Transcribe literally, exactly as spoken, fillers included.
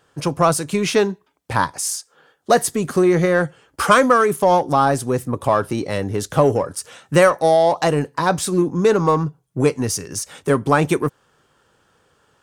Potential prosecution? Pass. Let's be clear here. Primary fault lies with McCarthy and his cohorts. They're all, at an absolute minimum, witnesses. Their blanket